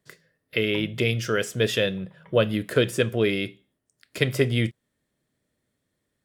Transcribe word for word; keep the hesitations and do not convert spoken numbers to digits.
a dangerous mission when you could simply continue